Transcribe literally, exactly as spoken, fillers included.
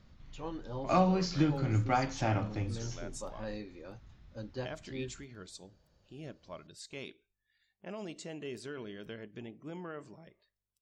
John Elsa always look on the bright side of things. Behavior, After each rehearsal, he had plotted escape, and only ten days earlier there had been a glimmer of light.